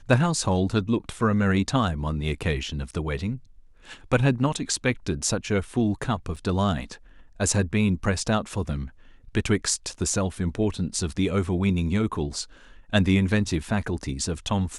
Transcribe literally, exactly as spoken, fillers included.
The household had looked for a merry time on the occasion of the wedding, but had not expected such a full cup of delight as had been pressed out for them betwixt the self-importance of the overweening yokels and the inventive faculties of Tom